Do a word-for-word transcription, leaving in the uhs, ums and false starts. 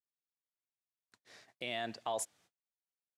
And I'll